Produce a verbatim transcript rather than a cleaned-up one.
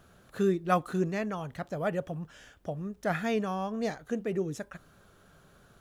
คือเราคืนแน่นอนครับแต่ว่าเดี๋ยวผมผมจะให้น้องเนี่ยขึ้นไปดูสัก